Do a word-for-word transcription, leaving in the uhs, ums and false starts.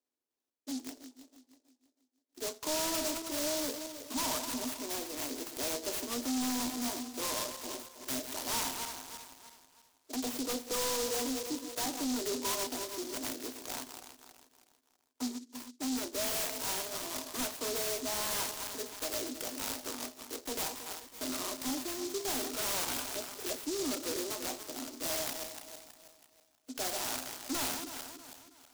旅行歴も試してないじゃないですか。やっぱ仕事がないとだからなんか仕事をやりきった後の旅行が楽しいじゃないですか。なのであのまあそれができたらいいかなと思って、ただその会社の時代は休みも取れなかったので、だからまあ